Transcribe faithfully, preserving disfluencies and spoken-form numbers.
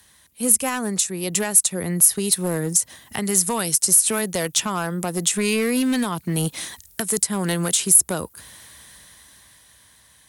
His gallantry addressed her in sweet words, and his voice destroyed their charm by the dreary monotony of the tone in which he spoke.